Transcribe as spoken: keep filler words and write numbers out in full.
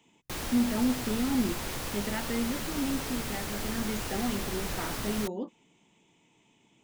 Então, o filme retrata justamente essa transição entre um fato e outro.